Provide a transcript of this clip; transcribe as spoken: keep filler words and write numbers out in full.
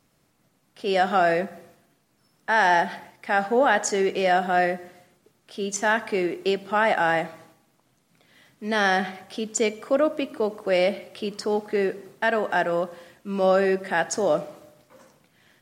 ki a hau, a ka hoatu i a hau ki taku e pai ai. Nā, ki te koropiko koe ki tōku aro aro mō katoa.